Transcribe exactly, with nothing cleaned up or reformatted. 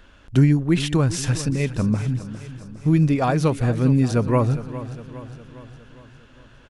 Do you wish to assassinate the man who in the eyes of heaven is a brother?